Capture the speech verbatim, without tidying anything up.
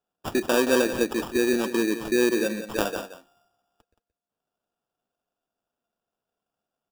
Si salga la execució d'una producció organitzada.